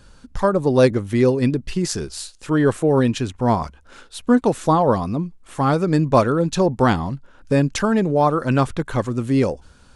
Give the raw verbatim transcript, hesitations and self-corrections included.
part of a leg of veal into pieces, three or four inches broad. Sprinkle flour on them, fry them in butter until brown, then turn in water enough to cover the veal.